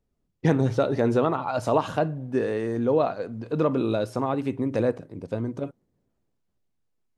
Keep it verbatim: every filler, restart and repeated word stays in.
كان كان زمان صلاح خد اللي هو اضرب الصناعه دي في اتنين تلاته، انت فاهم انت.